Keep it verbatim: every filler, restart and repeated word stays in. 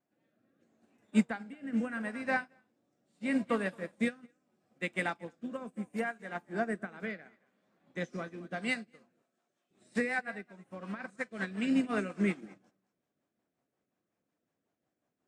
Y también, en buena medida, siento decepción de que la postura oficial de la ciudad de Talavera, de su ayuntamiento, sea la de conformarse con el mínimo de los mínimos.